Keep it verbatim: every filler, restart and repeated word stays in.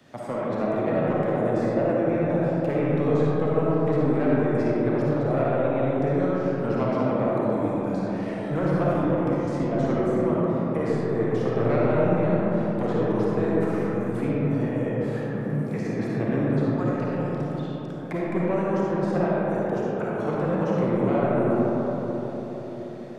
Afrones, la primera, porque la densidad de vivienda que hay en todo ese entorno es muy grande. Si queremos trasladar la línea al interior, nos vamos a topar con viviendas. No es fácil porque si la solución es eh, soterrar la línea, pues el coste, en fin, eh, es, es tremendo. ¿Qué, ¿Qué podemos pensar? Pues a lo mejor tenemos que llevar